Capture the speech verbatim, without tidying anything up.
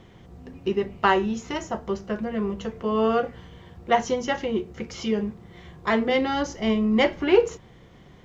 y de países apostándole mucho por la ciencia fi- ficción. Al menos en Netflix